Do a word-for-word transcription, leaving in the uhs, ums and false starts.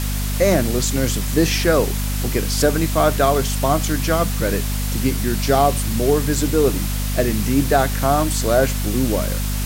And listeners of this show will get a seventy-five dollars sponsored job credit to get your jobs more visibility at Indeed.com slash Blue Wire.